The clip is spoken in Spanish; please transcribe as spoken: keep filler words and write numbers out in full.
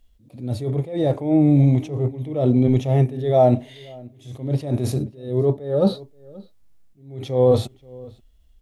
nació porque había como un choque cultural, donde mucha gente llegaban, muchos comerciantes eh, europeos, y muchos